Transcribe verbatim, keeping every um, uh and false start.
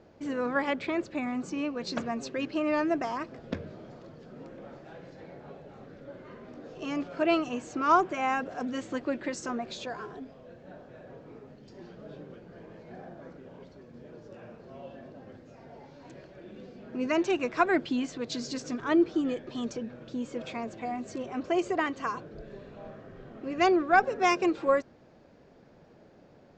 This is overhead transparency, which has been spray painted on the back. And putting a small dab of this liquid crystal mixture on. We then take a cover piece, which is just an unpainted painted piece of transparency, and place it on top. We then rub it back and forth